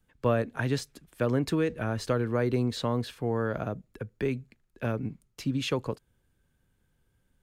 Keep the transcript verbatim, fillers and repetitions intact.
But I just fell into it. I uh, started writing songs for uh, a big um, T V show called